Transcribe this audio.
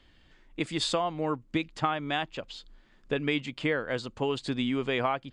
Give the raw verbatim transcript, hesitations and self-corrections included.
if you saw more big-time matchups that made you care, as opposed to the U of A hockey